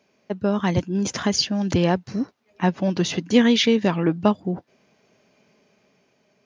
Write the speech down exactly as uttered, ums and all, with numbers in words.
D'abord à l'administration des habous avant de se diriger vers le barreau.